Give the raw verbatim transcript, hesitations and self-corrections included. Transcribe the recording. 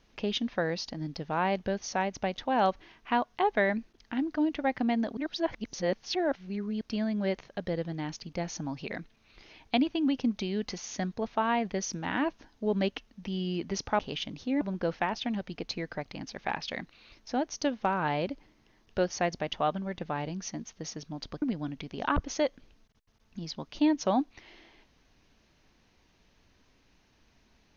multiplication first and then divide both sides by twelve. However, I'm going to recommend that we're dealing with a bit of a nasty decimal here. Anything we can do to simplify this math will make the this problem here will go faster and help you get to your correct answer faster. So let's divide both sides by twelve, and we're dividing since this is multiplication. We want to do the opposite. These will cancel.